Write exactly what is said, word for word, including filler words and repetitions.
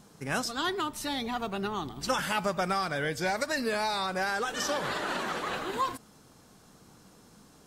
Anything else? Well, I'm not saying have a banana. It's not have a banana, it's have a banana, like the song. What?